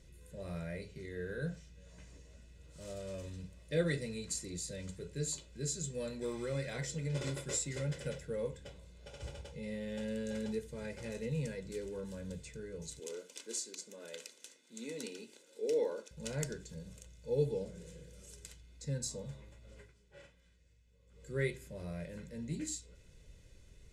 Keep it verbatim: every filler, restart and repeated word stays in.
fly here. Um, everything eats these things, but this this is one we're really actually going to do for sea-run cutthroat. And if I had any idea where my materials were, this is my uni or Lagarton oval tinsel. Great fly, and and these